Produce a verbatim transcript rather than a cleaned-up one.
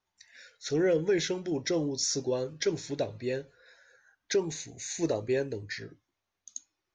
曾任卫生部政务次官、政府党编、政府副党编等职。